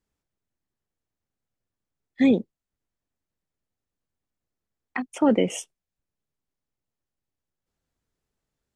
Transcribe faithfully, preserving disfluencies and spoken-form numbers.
はい。あ、そうです。